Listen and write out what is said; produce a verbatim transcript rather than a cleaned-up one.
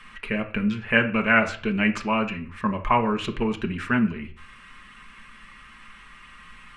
captains had but asked a night's lodging from a power supposed to be friendly.